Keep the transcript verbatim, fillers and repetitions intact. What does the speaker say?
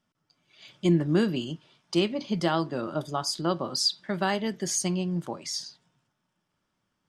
In the movie, David Hidalgo of Los Lobos provided the singing voice.